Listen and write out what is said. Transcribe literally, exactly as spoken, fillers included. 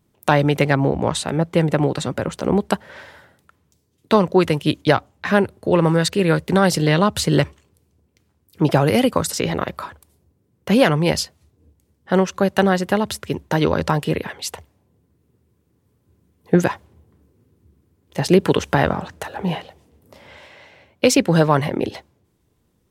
Tai mitenkään muun muassa. En mä tiedä, mitä muuta se on perustanut, mutta ton kuitenkin. Ja hän kuulemma myös kirjoitti naisille ja lapsille, mikä oli erikoista siihen aikaan. Tämä hieno mies. Hän uskoi, että naiset ja lapsetkin tajuaa jotain kirjaimista. Hyvä. Pitäisi liputuspäivä olla tällä miehellä. Esipuhe vanhemmille.